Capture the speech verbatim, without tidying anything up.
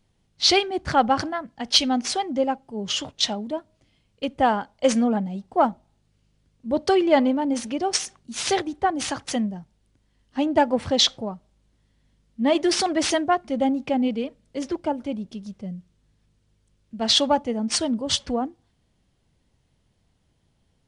Sei metra barna atseman zuen delako surtsaura eta ez nola nahikoa. Botoilean eman ez geroz izerditan ezartzen da. Hain dago freskoa. Nahi duzun bezen bat edanikan ere ez du kalterik egiten. Baso bat edan zuen gostuan,